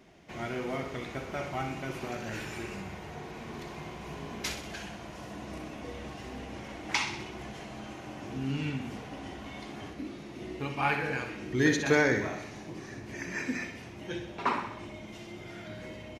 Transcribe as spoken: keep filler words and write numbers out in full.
अरे वाह, कलकत्ता पान का स्वाद है। तो प्लीज ट्राई।